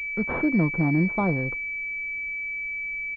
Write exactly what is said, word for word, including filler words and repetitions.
Its signal cannon fired.